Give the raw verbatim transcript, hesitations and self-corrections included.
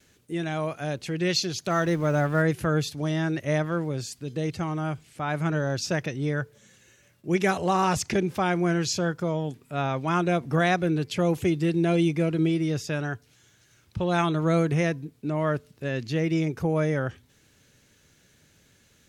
You know, a tradition started with our very first win ever was the Daytona five hundred, our second year. We got lost, couldn't find Winner's Circle, uh, wound up grabbing the trophy, didn't know you go to Media Center, pull out on the road, head north. Uh, J D and Coy are